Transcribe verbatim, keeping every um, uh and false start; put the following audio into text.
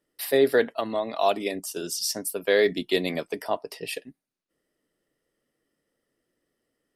favorite among audiences since the very beginning of the competition.